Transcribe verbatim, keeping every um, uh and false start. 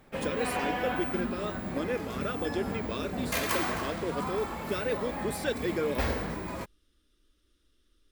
જ્યારે સાયકલ વિક્રેતા મને મારા બજેટની બહારની સાયકલ બતાવતો હતો ત્યારે હું ગુસ્સે થઈ ગયો હતો.